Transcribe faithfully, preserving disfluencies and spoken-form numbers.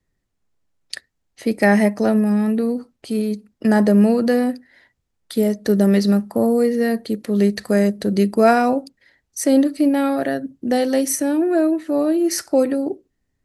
Ficar reclamando que nada muda, que é tudo a mesma coisa, que político é tudo igual, sendo que na hora da eleição eu vou e escolho